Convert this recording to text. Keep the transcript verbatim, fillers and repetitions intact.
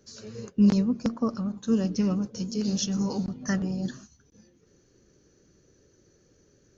mwibuke ko abaturage babategerejeho ubutabera